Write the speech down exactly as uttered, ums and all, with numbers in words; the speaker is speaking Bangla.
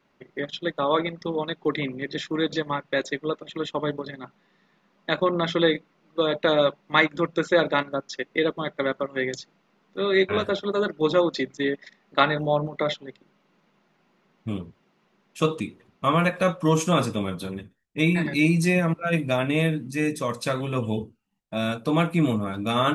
আসলে গাওয়া কিন্তু অনেক কঠিন, এর যে সুরের যে মাপ প্যাচ এগুলো তো আসলে সবাই বোঝে না। এখন আসলে একটা মাইক ধরতেছে আর গান গাচ্ছে, এরকম একটা ব্যাপার হয়ে গেছে। তো এগুলো হ্যাঁ। তো আসলে তাদের বোঝা উচিত যে গানের মর্মটা আসলে কি। হুম। সত্যি। আমার একটা প্রশ্ন আছে তোমার জন্য। এই হ্যাঁ হ্যাঁ। এই যে আমরা এই গানের যে চর্চাগুলো হোক, আহ, তোমার কি মনে হয় গান